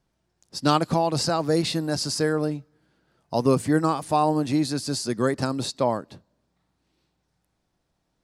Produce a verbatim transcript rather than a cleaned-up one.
It's not a call to salvation necessarily. Although if you're not following Jesus, this is a great time to start.